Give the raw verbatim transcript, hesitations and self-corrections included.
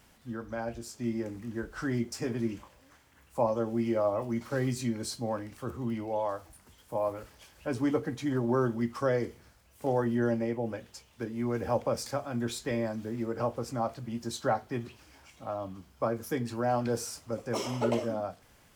your majesty and your creativity. Father, we uh, we praise you this morning for who you are, Father. As we look into your word, we pray for your enablement, that you would help us to understand, that you would help us not to be distracted um, by the things around us, but that we would uh,